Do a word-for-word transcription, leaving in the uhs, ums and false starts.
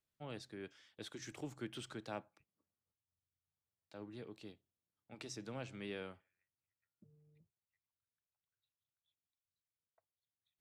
Est-ce que, est-ce que tu trouves que tout ce que t'as, t'as oublié? Ok. Ok, c'est dommage, mais euh,